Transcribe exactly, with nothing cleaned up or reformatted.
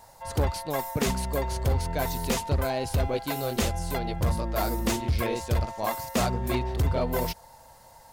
Скок с ног, прыг, скок, скок, скачете, стараясь обойти, но нет, все не просто так, в бите жесть, это факт, в такт бит, у кого